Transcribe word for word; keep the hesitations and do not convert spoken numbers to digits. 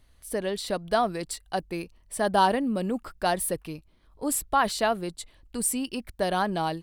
ਸਰਲ ਸ਼ਬਦਾਂ ਵਿੱਚ ਅਤੇ ਸਧਾਰਨ ਮਨੁੱਖ ਕਰ ਸਕੇ, ਉਸ ਭਾਸ਼ਾ ਵਿੱਚ ਤੁਸੀਂ ਇੱਕ ਤਰ੍ਹਾਂ ਨਾਲ